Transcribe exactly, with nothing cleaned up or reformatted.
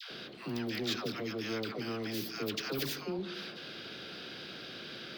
Większa tragedia, jaka miała miejsce w czerwcu.